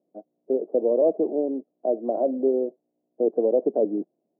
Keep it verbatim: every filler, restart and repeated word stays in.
اعتبارات اون از محل اعتبارات پژوهشی